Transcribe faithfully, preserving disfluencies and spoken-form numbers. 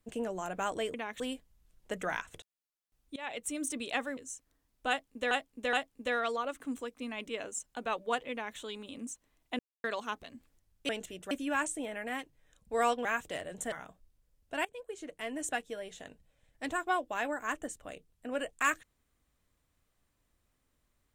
thinking a lot about lately, actually, the draft. Yeah, it seems to be everywhere. But there, there, there are a lot of conflicting ideas about what it actually means and where it'll happen. It's going to be dra- if you ask the internet, we're all drafted and tomorrow. But I think we should end the speculation and talk about why we're at this point and what it actually